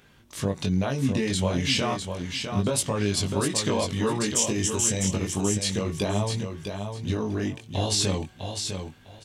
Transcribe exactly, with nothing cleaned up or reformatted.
for up to ninety days while you shop. The best part is if rates go up, your rate stays the same, but if rates go down, your rate also also